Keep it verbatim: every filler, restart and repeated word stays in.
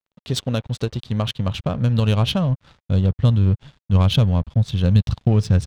qu'est-ce qu'on a constaté qui marche, qui marche pas, même dans les rachats. Hein. Euh, y a plein de, de rachats. Bon, après, on sait jamais trop, c'est assez